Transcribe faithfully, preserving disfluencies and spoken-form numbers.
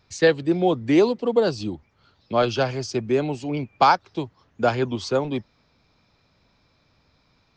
serve de modelo para o Brasil. Nós já recebemos o impacto da redução do